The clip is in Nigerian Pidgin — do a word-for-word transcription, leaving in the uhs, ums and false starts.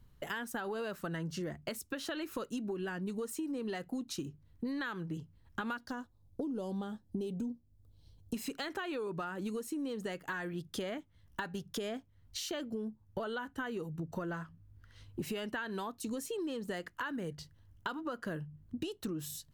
The answer where we're for Nigeria, especially for Igbo land, you go see name like Uche, Nnamdi, Amaka, Uloma, Nedu. If you enter Yoruba, you go see names like Arike, Abike, Shegun, Olatayo, Bukola. If you enter North, you go see names like Ahmed, Abubakar, Bitrus,